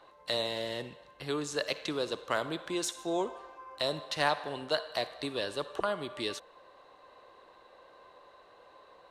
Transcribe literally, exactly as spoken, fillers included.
and here is the active as a primary P S four, and tap on the active as a primary P S four.